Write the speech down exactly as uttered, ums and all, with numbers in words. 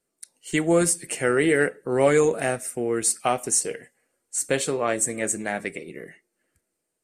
He was a career Royal Air Force officer, specialising as a navigator.